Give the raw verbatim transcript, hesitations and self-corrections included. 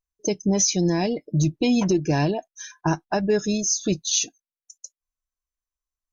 Bibliothèque nationale du pays de Galles à Aberystwyth.